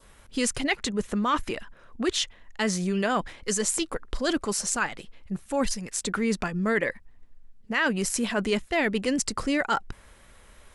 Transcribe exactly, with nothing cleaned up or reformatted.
He is connected with the Mafia, which, as you know, is a secret political society, enforcing its degrees by murder. Now you see how the affair begins to clear up.